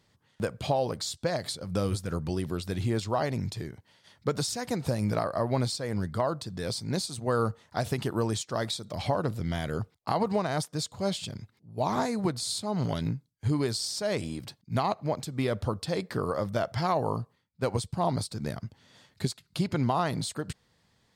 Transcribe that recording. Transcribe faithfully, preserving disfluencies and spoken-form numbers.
that Paul expects of those that are believers that he is writing to. But the second thing that I, I want to say in regard to this, and this is where I think it really strikes at the heart of the matter, I would want to ask this question. Why would someone who is saved not want to be a partaker of that power that was promised to them? Because keep in mind, Scripture